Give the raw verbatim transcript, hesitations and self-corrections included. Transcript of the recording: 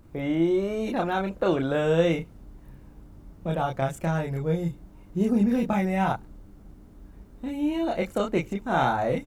อีทำหน้าเป็นตื่นเลยมาดากัสการ์เลยนะเว้ยนี่กูยังไม่เคยไปเลยอ่ะเฮ้ยเอ็กโซติกชิบหาย